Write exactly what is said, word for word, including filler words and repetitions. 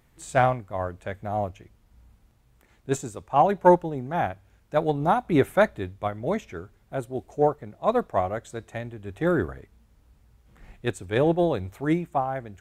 SoundGuard technology. This is a polypropylene mat that will not be affected by moisture, as will cork and other products that tend to deteriorate. It's available in three, five, and